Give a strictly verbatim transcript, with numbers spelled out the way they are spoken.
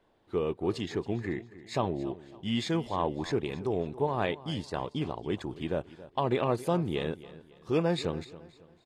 个国际社工日上午，以深化五社联动、关爱一小一老为主题的二零二三年河南省